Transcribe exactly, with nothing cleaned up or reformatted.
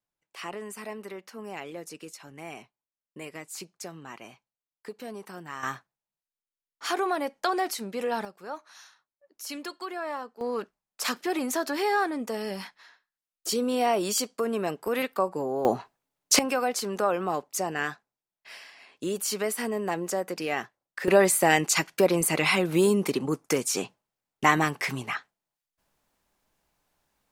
다른 사람들을 통해 알려지기 전에 내가 직접 말해. 그 편이 더 나아. 하루 만에 떠날 준비를 하라고요? 짐도 꾸려야 하고 작별 인사도 해야 하는데. 짐이야 이십 분이면 꾸릴 거고 챙겨갈 짐도 얼마 없잖아. 이 집에 사는 남자들이야 그럴싸한 작별 인사를 할 위인들이 못 되지. 나만큼이나.